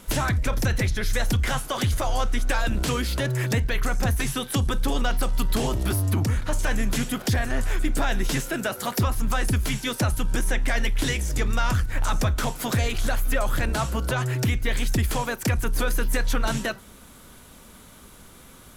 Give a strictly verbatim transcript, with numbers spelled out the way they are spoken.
Tag, glaubst du technisch wärst du krass, doch ich verorte dich da im Durchschnitt. Laidback-Rap heißt nicht so zu betonen, als ob du tot bist. Du hast einen YouTube-Channel, wie peinlich ist denn das? Trotz massenweise Videos hast du bisher keine Klicks gemacht. Aber Kopf hoch, ey, ich lass dir auch ein Abo da. Geht ja richtig vorwärts, ganze zwölf sitzt jetzt schon an der